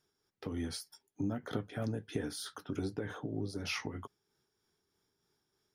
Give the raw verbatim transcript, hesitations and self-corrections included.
To jest nakrapiany pies, który zdechł zeszłego.